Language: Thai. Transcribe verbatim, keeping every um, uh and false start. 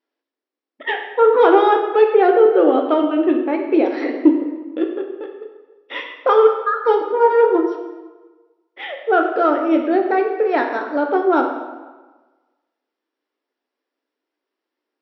ต้องขอโทษเมื่อกี้จู่ๆอะตอนนึกถึงแป้งเปียกต้องนั่งร้องไห้แบบแบบก่ออิฐด้วยแป้งเปียกอะแล้วต้องแบบ